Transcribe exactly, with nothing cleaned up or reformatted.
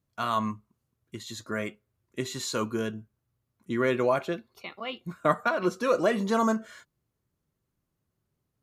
Um, it's just great. It's just so good. You ready to watch it? Can't wait. All right, let's do it. Ladies and gentlemen,